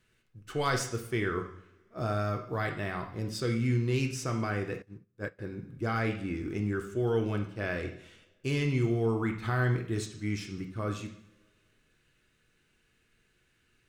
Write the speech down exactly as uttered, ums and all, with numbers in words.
twice the fear uh, right now. And so you need somebody that, that can guide you in your four oh one k, in your retirement distribution, because you